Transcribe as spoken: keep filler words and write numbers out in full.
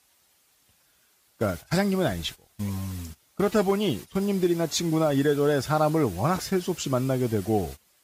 그러니까 사장님은 아니시고. 음. 그렇다 보니 손님들이나 친구나 이래저래 사람을 워낙 셀 수 없이 만나게 되고